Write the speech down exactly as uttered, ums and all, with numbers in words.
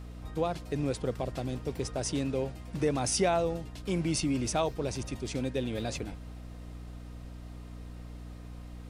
En nuestro departamento, que está siendo demasiado invisibilizado por las instituciones del nivel nacional.